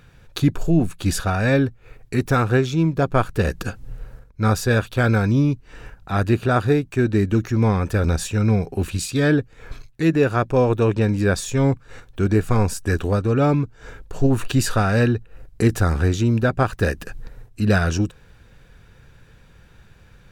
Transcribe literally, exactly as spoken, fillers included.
qui prouve qu'Israël est un régime d'apartheid. Nasser Kanani a déclaré que des documents internationaux officiels et des rapports d'organisations de défense des droits de l'homme prouvent qu'Israël est un régime d'apartheid. Il a ajouté